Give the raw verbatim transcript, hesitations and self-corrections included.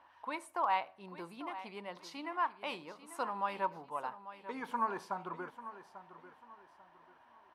Questo è Indovina chi viene al cinema e io sono Moira Bubola. E io sono Alessandro Bertone.